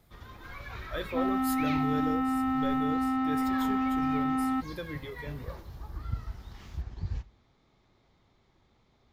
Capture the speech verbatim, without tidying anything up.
I followed slum dwellers, beggars, destitute children with a video camera.